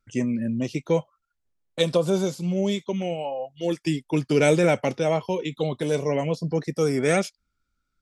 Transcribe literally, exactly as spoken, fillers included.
aquí en, en México. Entonces es muy como multicultural de la parte de abajo y como que les robamos un poquito de ideas.